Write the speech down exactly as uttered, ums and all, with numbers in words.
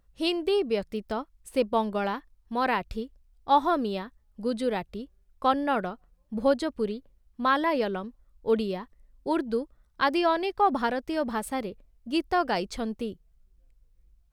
ହିନ୍ଦୀ ବ୍ୟତୀତ ସେ ବଙ୍ଗଳା, ମରାଠୀ, ଅହମିୟା, ଗୁଜୁରାଟୀ, କନ୍ନଡ଼, ଭୋଜପୁରୀ, ମାଲାୟଲମ, ଓଡ଼ିଆ, ଉର୍ଦ୍ଦୁ ଆଦି ଅନେକ ଭାରତୀୟ ଭାଷାରେ ଗୀତ ଗାଇଛନ୍ତି ।